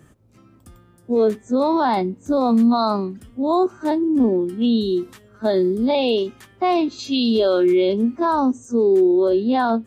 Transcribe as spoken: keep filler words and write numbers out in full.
我昨晚做梦，我很努力，很累，但是有人告诉我要